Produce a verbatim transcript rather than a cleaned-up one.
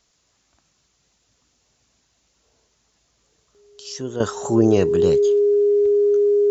че за хуйня блядь